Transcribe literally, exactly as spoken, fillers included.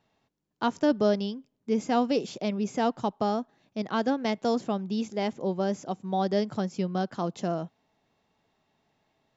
after burning they salvage and resell copper and other metals from these leftovers of modern consumer culture